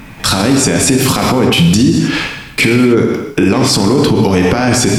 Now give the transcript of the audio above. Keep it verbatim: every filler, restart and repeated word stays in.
travail, c'est assez frappant et tu te dis que l'un sans l'autre n'aurait pas cette